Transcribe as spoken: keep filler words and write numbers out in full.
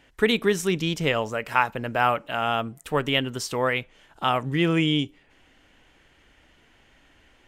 pretty grisly details that happen about um, toward the end of the story. Uh, really